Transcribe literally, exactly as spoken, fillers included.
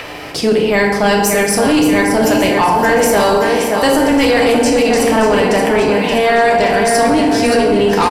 cute hair clips. There's so many hair clips that they offer, so if that's something that you're into, you just kind of want to decorate your hair, there are so many cute and unique options.